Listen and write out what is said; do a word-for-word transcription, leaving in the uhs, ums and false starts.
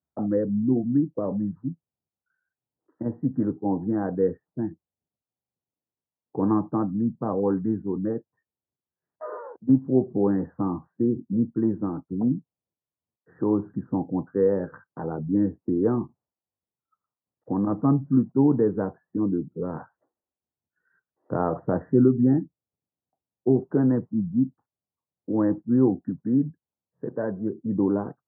même nommés parmi vous, ainsi qu'il convient à des saints, qu'on entende ni paroles déshonnêtes, ni propos insensés, ni plaisanteries, choses qui sont contraires à la bienséance, qu'on entende plutôt des actions de grâce. Car sachez-le bien, aucun impudique ou impur ou cupide, c'est-à-dire idolâtre,